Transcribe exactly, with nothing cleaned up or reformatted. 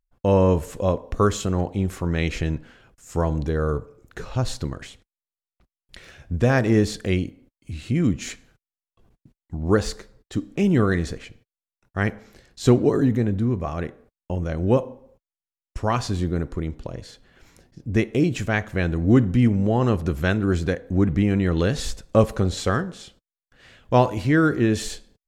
of uh, personal information from their customers. That is a huge risk to any organization, right? So what are you going to do about it on that? What process you're going to put in place? The H V A C vendor would be one of the vendors that would be on your list of concerns. Well, here is